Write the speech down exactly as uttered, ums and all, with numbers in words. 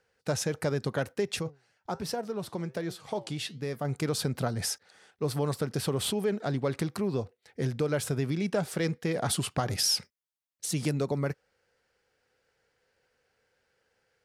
está cerca de tocar techo, a pesar de los comentarios hawkish de banqueros centrales. Los bonos del Tesoro suben, al igual que el crudo. El dólar se debilita frente a sus pares. Siguiendo con mercados.